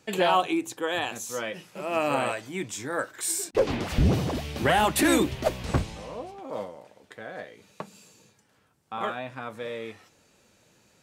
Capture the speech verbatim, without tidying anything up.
Cal eats grass. That's right. Ah, uh, right. You jerks. Round two. Oh, okay. I have a